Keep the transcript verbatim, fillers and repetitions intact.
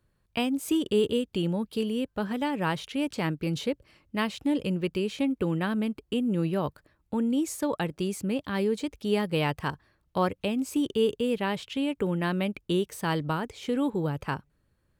N C ए ए टीमों के लिए पहला राष्ट्रीय championship national invitation tournament in New York उन्नीस सौ अड़तीस में आयोजित किया गया था और एन सी ए ए राष्ट्रीय टूर्नामेंट एक साल बाद शुरू हुआ था।